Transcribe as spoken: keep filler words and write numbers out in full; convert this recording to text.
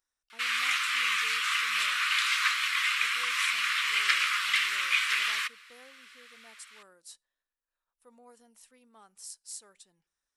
I am not to be engaged for more. Her voice sank lower and lower so that I could barely hear the next words. For more than three months, certain.